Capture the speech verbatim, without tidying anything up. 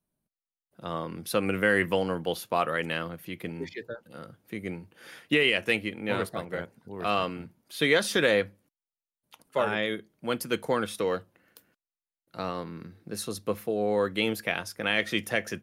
Um, so I'm in a very vulnerable spot right now. If you can, uh, if you can, yeah, yeah, thank you. No, it's great. Um, so yesterday, Farted. I went to the corner store. Um, this was before Gamescast, and I actually texted